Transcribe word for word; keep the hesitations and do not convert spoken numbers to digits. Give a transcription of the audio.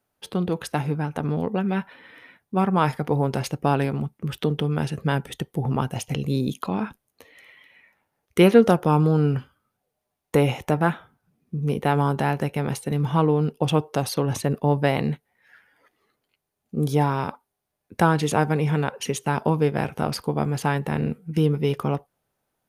Tuntuuko tää hyvältä mulle? Mä varmaan ehkä puhun tästä paljon, mutta musta tuntuu myös, että mä en pysty puhumaan tästä liikaa. Tietyllä tapaa mun tehtävä, mitä mä oon täällä tekemässä, niin mä haluan osoittaa sulle sen oven. Ja tää on siis aivan ihana, siis tää ovivertauskuva. Mä sain tän viime viikolla